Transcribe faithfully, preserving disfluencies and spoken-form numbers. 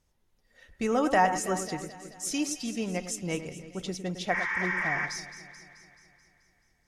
Below that is listed C. Stevie Nicks naked, which has been checked three times.